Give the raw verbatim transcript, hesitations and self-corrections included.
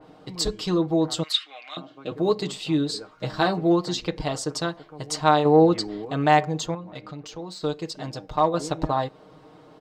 a two kilovolt transformer, a voltage fuse, a high voltage capacitor, a diode, a magnetron, a control circuit and a power supply.